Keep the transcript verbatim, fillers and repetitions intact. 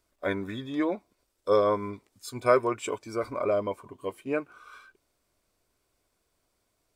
ein Video. Ähm, zum Teil wollte ich auch die Sachen alle einmal fotografieren.